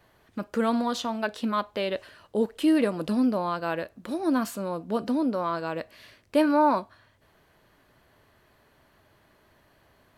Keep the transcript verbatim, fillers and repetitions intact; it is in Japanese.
まあ、プロモーションが決まっている、お給料もどんどん上がる、ボーナスもぼどんどん上がる。でも